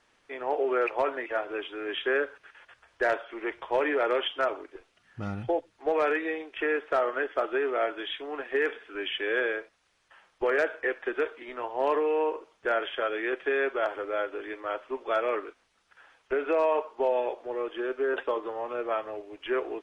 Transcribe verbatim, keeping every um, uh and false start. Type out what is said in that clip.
اینها اوورهال نگه داشته بشه دستور کاری براش نبوده. بله. خب ما برای اینکه سرانه فضای ورزشیمون حفظ بشه باید ابتدا اینها رو در شرایط بهره برداری مطلوب قرار بده. لذا با مراجعه به سازمان برنامه بودجه